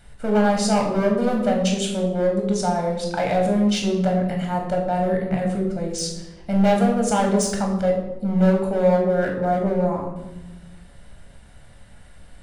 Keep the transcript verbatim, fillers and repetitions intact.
For when I sought worldly adventures for worldly desires, I ever ensued them and had the better in every place, and never was I discomfit in no quarrel were it right or wrong.